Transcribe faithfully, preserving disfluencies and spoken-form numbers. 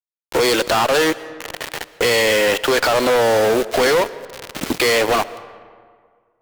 hoy en la tarde eh, estuve descargando un juego que, bueno,